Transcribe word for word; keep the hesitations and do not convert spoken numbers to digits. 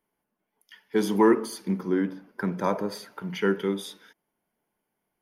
His works include cantatas, concertos.